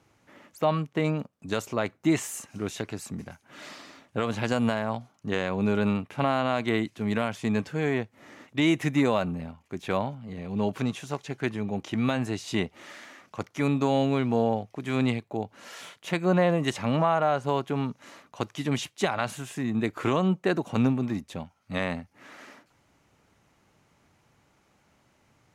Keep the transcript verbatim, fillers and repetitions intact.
Something just like this로 시작했습니다. 여러분 잘 잤나요? 예, 오늘은 편안하게 좀 일어날 수 있는 토요일이 드디어 왔네요. 그렇죠? 예, 오늘 오프닝 추석 체크해 주는 건 김만세 씨. 걷기 운동을 뭐 꾸준히 했고 최근에는 이제 장마라서 좀 걷기 좀 쉽지 않았을 수 있는데 그런 때도 걷는 분들 있죠. 예.